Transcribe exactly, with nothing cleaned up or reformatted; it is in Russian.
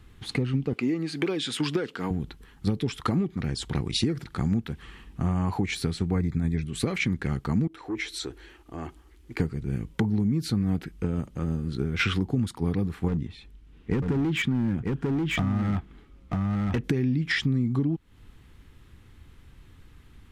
Скажем так, я не собираюсь осуждать кого-то за то, что кому-то нравится правый сектор, кому-то а, хочется освободить Надежду Савченко, а кому-то хочется а, как это, поглумиться над а, а, шашлыком из колорадов в Одессе. Это личное, это личное, а, а, это личный груз.